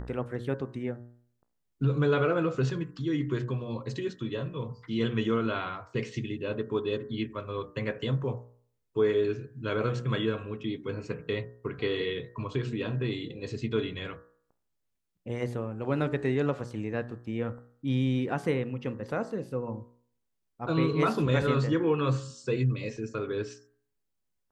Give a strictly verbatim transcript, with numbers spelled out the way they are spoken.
Te lo ofreció tu tío. Lo- me- La verdad me lo ofreció mi tío y pues como estoy estudiando y él me dio la flexibilidad de poder ir cuando tenga tiempo, pues la verdad es que me ayuda mucho y pues acepté porque como soy estudiante y necesito dinero. Eso, lo bueno que te dio la facilidad tu tío. ¿Y hace mucho empezaste o Am, ape- Más o es menos, reciente? llevo unos seis meses tal vez.